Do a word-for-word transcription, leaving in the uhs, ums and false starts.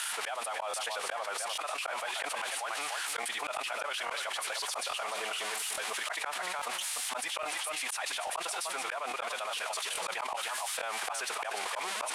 Bewerbern, sagen wir mal, schlechter Bewerber, weil das ist Standardanschreiben, weil ich kenne von meinen Freunden irgendwie die hundert Anschreiben selber geschrieben, ich glaube, ich habe vielleicht so zwanzig Anschreiben in meinem Leben geschrieben, halt nur für die Praktika. Und man sieht schon, wie viel zeitlicher Aufwand das ist für einen Bewerber, nur damit er dann schnell aussortiert wird. Wir haben auch, wir haben auch ähm, gebastelte Bewerbungen bekommen, was